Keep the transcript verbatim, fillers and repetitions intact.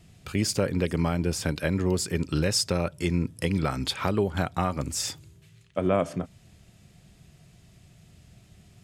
Priester in der Gemeinde Sankt Andrews in Leicester in England. Hallo, Herr Ahrens. Allah.